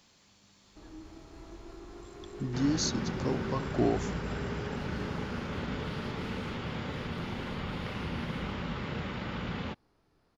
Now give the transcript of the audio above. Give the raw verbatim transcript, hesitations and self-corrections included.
десять колпаков